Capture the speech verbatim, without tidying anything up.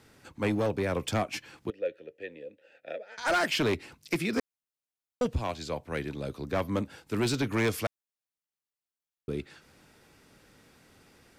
may well be out of touch with local opinion. Uh, and actually, if you think all parties operate in local government, there is a degree of flexibility.